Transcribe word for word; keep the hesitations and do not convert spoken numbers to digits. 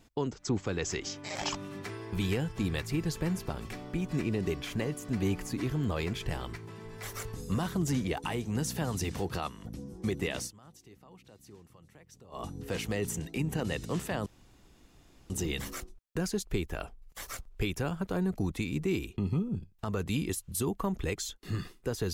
und zuverlässig. Wir, die Mercedes-Benz Bank, bieten Ihnen den schnellsten Weg zu Ihrem neuen Stern. Machen Sie Ihr eigenes Fernsehprogramm. Mit der Smart T V-Station von Trackstore verschmelzen Internet und Fernsehen. Das ist Peter. Peter hat eine gute Idee, mhm. aber die ist so komplex, hm. dass er